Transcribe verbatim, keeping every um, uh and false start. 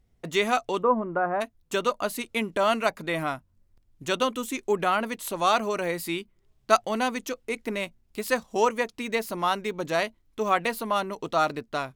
ਅਜਿਹਾ ਉਦੋਂ ਹੁੰਦਾ ਹੈ ਜਦੋਂ ਅਸੀਂ ਇੰਟਰਨ ਰੱਖਦੇ ਹਾਂ। ਜਦੋਂ ਤੁਸੀਂ ਉਡਾਣ ਵਿੱਚ ਸਵਾਰ ਹੋ ਰਹੇ ਸੀ ਤਾਂ ਉਨ੍ਹਾਂ ਵਿੱਚੋਂ ਇੱਕ ਨੇ ਕਿਸੇ ਹੋਰ ਵਿਅਕਤੀ ਦੇ ਸਮਾਨ ਦੀ ਬਜਾਏ ਤੁਹਾਡੇ ਸਮਾਨ ਨੂੰ ਉਤਾਰ ਦਿੱਤਾ।